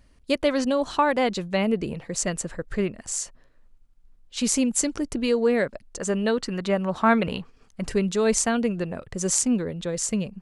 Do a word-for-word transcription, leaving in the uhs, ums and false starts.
Yet there was no hard edge of vanity in her sense of her prettiness. She seemed simply to be aware of it as a note in the general harmony, and to enjoy sounding the note as a singer enjoys singing.